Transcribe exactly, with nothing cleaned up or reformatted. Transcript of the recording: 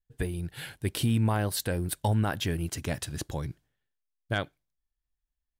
been the key milestones on that journey to get to this point. Now,